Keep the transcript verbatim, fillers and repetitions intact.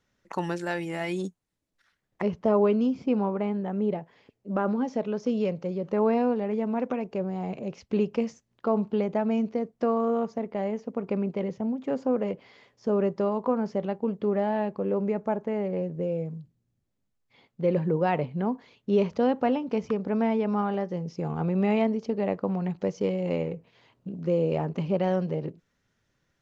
cómo es la vida ahí. Está buenísimo, Brenda. Mira, vamos a hacer lo siguiente. Yo te voy a volver a llamar para que me expliques completamente todo acerca de eso, porque me interesa mucho sobre, sobre todo conocer la cultura de Colombia, aparte de, de, de los lugares, ¿no? Y esto de Palenque siempre me ha llamado la atención. A mí me habían dicho que era como una especie de, de antes era donde